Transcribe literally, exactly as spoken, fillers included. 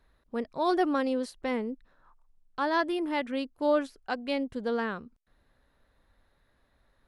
When all the money was spent, Aladdin had recourse again to the lamp.